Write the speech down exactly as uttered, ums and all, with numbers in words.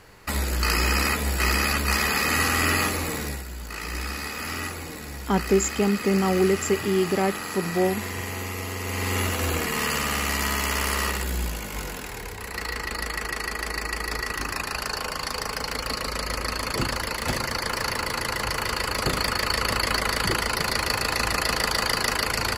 А ты с кем ты на улице и играть в футбол?